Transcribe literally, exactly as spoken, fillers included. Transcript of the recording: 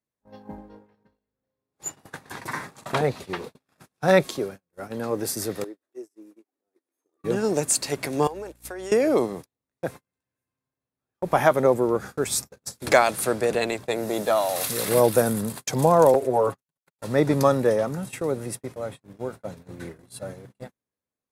Thank you. Thank you, Andrew. I know this is a very busy... No, let's take a moment for you. Hope I haven't over-rehearsed this. God forbid anything be dull. Yeah, well, then, tomorrow or, or maybe Monday, I'm not sure whether these people actually work on New Year's. I can't